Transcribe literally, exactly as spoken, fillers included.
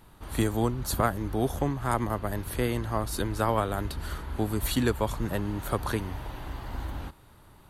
Wir wohnen zwar in Bochum, haben aber ein Ferienhaus im Sauerland, wo wir viele Wochenenden verbringen.